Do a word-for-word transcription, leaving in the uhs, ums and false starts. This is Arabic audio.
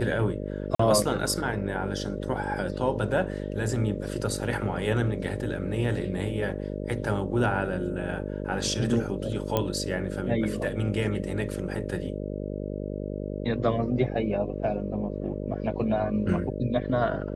كتير قوي. انا اه اصلا اسمع ان علشان تروح طابة ده لازم يبقى في تصاريح معينة من الجهات الامنية، لان هي حتة موجودة على ال- على الشريط حدود. الحدودي خالص يعني، فبيبقى في ايوه، تأمين جامد هناك في الحتة دي. ده مظ- دي حقيقة فعلا، ده مظبوط. ما احنا كنا المفروض مم. ان احنا